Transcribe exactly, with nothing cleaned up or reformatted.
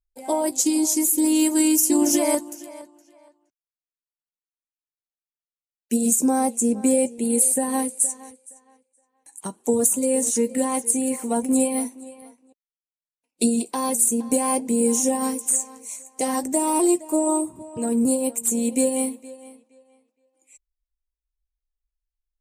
Очень счастливый сюжет. Письма тебе писать, а после сжигать их в огне и от себя бежать так далеко, но не к тебе.